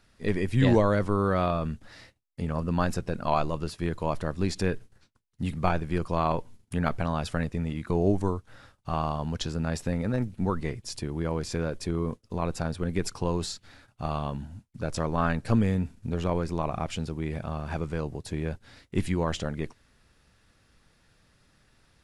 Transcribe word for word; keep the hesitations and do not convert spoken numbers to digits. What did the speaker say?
If if you yeah. are ever, um, you know, of the mindset that, oh, I love this vehicle after I've leased it, you can buy the vehicle out. You're not penalized for anything that you go over, um, which is a nice thing. And then more gates too. We always say that too. A lot of times when it gets close, um, that's our line. Come in. There's always a lot of options that we uh, have available to you if you are starting to get